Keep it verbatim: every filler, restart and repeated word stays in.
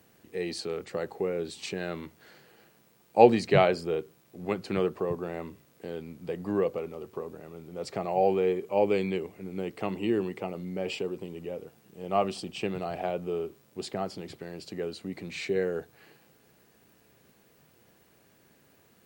Asa, Triquez, Chem, all these guys that went to another program and they grew up at another program, and that's kind of all they all they knew. And then they come here and we kind of mesh everything together. And obviously Chim and I had the Wisconsin experience together, so we can share